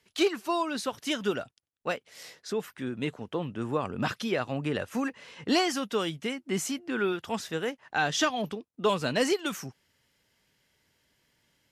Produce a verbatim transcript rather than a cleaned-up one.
qu'il faut le sortir de là. Ouais, sauf que, mécontente de voir le marquis haranguer la foule, les autorités décident de le transférer à Charenton, dans un asile de fous.